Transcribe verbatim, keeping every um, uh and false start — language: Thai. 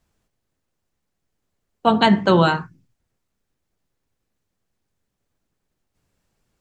ป้องกันตัว